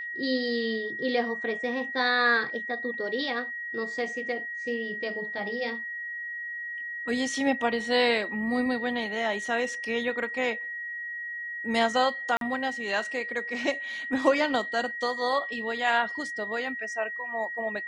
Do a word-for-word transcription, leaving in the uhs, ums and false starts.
y, y les ofreces esta, esta tutoría. No sé si te, si te gustaría. Oye, sí, me parece muy, muy buena idea. Y sabes qué, yo creo que me has dado tan buenas ideas que creo que me voy a anotar todo y voy a, justo, voy a empezar como, como me